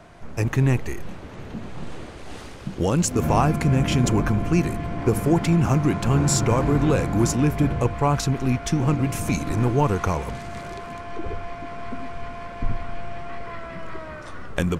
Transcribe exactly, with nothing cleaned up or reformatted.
and connected. Once the five connections were completed, the fourteen hundred ton starboard leg was lifted approximately two hundred feet in the water column. And the